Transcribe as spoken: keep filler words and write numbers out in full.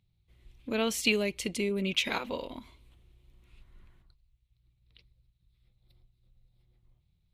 What else do you like to do when you travel?